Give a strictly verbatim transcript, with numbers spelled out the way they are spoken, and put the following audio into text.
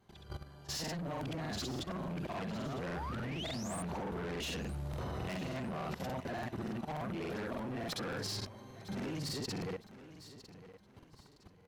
Sandow Gas was owned by another Ernie Enron Corporation, and Enron fought back with an army of their own experts. They insisted it.